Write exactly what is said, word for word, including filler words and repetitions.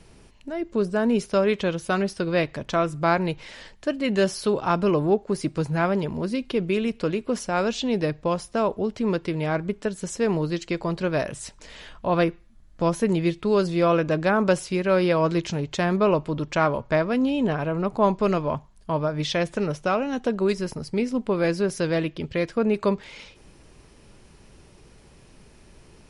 Najpouzdaniji istoričar osamnaestog veka, Charles Barney, tvrdi da su Abelov ukus i poznavanje muzike bili toliko savršeni da je postao ultimativni arbitar za sve muzičke kontroverze. Ovaj poslednji virtuoz viole da gamba svirao je odlično i čembalo, podučavao pevanje i naravno komponovao. Ova višestranost talenata ga u izvesnom smislu povezuje sa velikim prethodnikom